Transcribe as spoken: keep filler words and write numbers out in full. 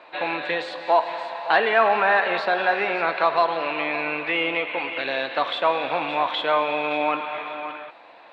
فسق اليوم يئس الذين كفروا من دينكم فلا تخشوهم واخشون